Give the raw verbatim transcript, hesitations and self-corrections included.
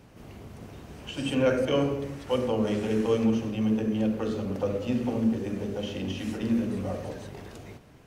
Și ce reacție pot da i direttori musulmani terminat per esempio tanti comunità di Becashin, Cipri e di Marco.